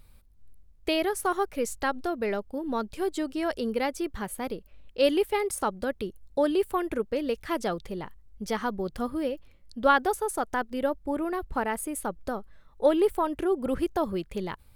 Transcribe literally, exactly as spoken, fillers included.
ତେରଶହ ଖ୍ରୀଷ୍ଟାବ୍ଦ ବେଳକୁ ମଧ୍ୟଯୁଗୀୟ ଇଂରାଜୀ ଭାଷାରେ ଏଲିଫ୍ୟାଣ୍ଟ ଶବ୍ଦଟି ଓଲିଫଣ୍ଟ ରୂପେ ଲେଖାଯାଉଥିଲା, ଯାହା ବୋଧହୁଏ ଦ୍ୱାଦଶ ଶତାବ୍ଦୀର ପୁରୁଣା ଫରାସୀ ଶବ୍ଦ ଓଲିଫଣ୍ଟରୁ ଗୃହୀତ ହୋଇଥିଲା ।